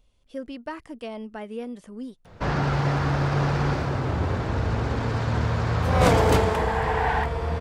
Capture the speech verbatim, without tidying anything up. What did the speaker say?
He'll be back again by the end of the week.